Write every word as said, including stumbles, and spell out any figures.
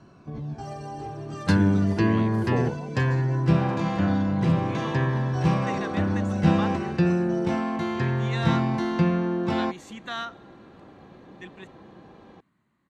Two, three, four. Íntegramente en Santa Patria. Y hoy día con la visita del presidente.